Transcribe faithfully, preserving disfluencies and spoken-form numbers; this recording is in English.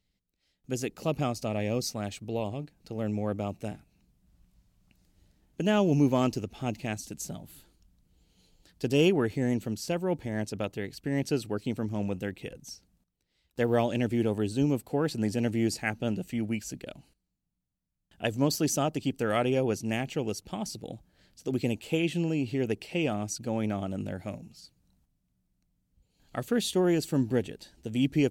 Visit clubhouse.io slash blog to learn more about that. But now we'll move on to the podcast itself. Today we're hearing from several parents about their experiences working from home with their kids. They were all interviewed over Zoom, of course, and these interviews happened a few weeks ago. I've mostly sought to keep their audio as natural as possible so that we can occasionally hear the chaos going on in their homes. Our first story is from Bridget, the V P of